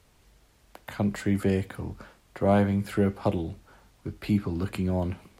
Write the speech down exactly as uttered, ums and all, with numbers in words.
Country vehicle driving through a puddle with people looking on.